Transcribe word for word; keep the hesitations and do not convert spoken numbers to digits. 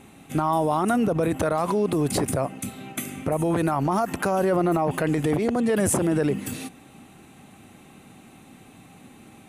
ನಾವು ಆನಂದ ಭರಿತರಾಗುವುದು ಉಚಿತ. ಪ್ರಭುವಿನ ಮಹತ್ ಕಾರ್ಯವನ್ನು ನಾವು ಕಂಡಿದ್ದೇವೆ. ಈ ಮುಂಜಾನೆ ಸಮಯದಲ್ಲಿ